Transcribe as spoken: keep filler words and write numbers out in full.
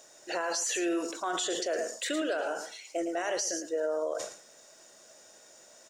passed through Ponchatoula in Madisonville.